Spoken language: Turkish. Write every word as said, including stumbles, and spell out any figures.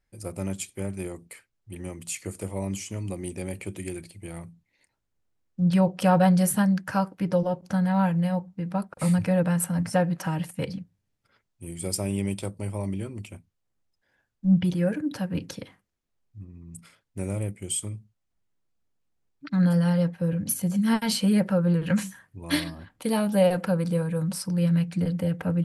Zaten açık bir yer de yok. Bilmiyorum, bir çiğ köfte falan düşünüyorum da mideme kötü gelir gibi ya. Yok ya, bence sen kalk bir dolapta ne var ne yok bir bak. Ona göre ben sana güzel bir tarif vereyim. İyi güzel, sen yemek yapmayı falan biliyor musun ki? Biliyorum tabii ki. Hmm, neler yapıyorsun? Neler yapıyorum? İstediğin her şeyi yapabilirim. Vay. Pilav da yapabiliyorum. Sulu yemekleri de yapabiliyorum.